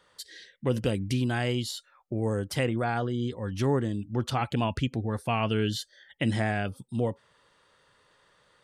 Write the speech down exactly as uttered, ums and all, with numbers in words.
whether it be like D Nice or Teddy Riley or Jordan, we're talking about people who are fathers and have more